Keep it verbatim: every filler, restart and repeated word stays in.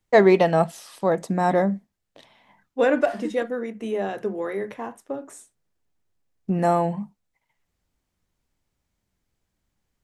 I read enough for it to matter. What about, did you ever read the uh the Warrior Cats books? No.